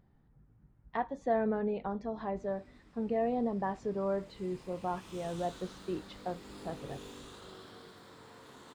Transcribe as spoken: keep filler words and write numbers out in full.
At the ceremony, Antal Heizer, Hungarian ambassador to Slovakia, read the speech of the president.